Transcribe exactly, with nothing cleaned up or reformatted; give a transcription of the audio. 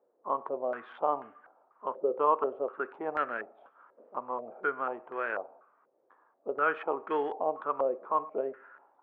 unto my son of the daughters of the Canaanites, among whom I dwell. But thou shalt go unto my country,